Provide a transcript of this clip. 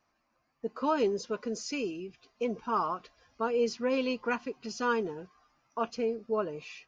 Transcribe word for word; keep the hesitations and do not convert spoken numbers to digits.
The coins were conceived, in part, by Israeli graphic designer Otte Wallisch.